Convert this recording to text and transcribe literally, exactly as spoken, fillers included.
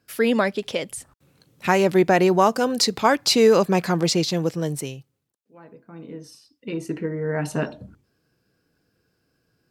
Free Market Kids. Hi, everybody. Welcome to part two of my conversation with Lindsay. Why Bitcoin is a superior asset.